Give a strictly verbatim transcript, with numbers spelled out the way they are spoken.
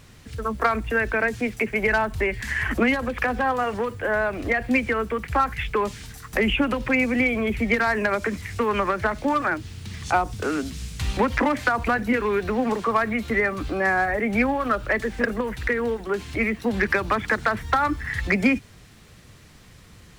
прав человека Российской Федерации. Но я бы сказала, вот э, я отметила тот факт, что еще до появления федерального конституционного закона э, э, вот просто аплодирую двум руководителям э, регионов. Это Свердловская область и Республика Башкортостан, где